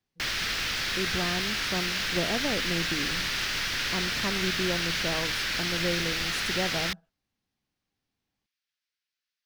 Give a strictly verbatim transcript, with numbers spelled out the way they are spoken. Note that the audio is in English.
a brand from wherever it may be, and can we be on the shelves, on the railings together?